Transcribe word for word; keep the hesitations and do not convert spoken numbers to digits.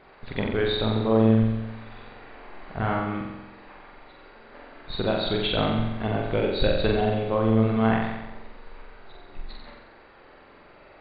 Again, boost on volume. Um, so that's switched on, and I've got it set to ninety volume on the mic.